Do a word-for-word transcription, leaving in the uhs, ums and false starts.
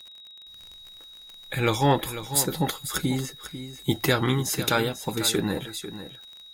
Elle rentre dans cette entreprise et termine sa carrière professionnelle.